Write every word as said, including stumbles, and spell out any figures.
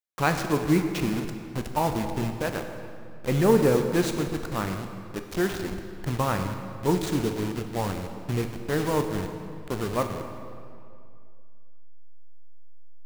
Classical Greek cheese has always been feta, and no doubt this was the kind that Circe combined most suitably with wine to make the farewell drink for her lover.